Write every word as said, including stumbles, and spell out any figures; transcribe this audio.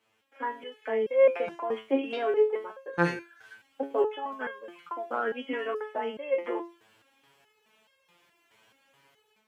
さんじゅっさいで結婚して家を出てます。はい。あと長男息子がにじゅうろくさいで